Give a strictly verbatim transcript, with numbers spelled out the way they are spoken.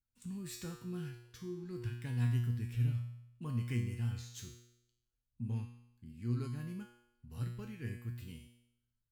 No स्टकमा ठुलो धक्का लागेको देखेर म निकै निराश छु। म यो लगानीमा भर परिरहेको थिएँ।